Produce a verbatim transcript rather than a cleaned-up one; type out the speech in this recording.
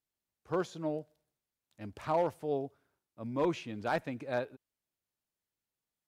personal and powerful emotions, I think, uh,